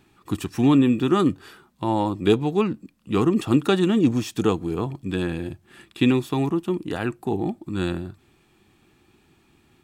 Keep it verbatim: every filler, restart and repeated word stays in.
그렇죠. 부모님들은 어, 내복을 여름 전까지는 입으시더라고요. 네. 기능성으로 좀 얇고, 네.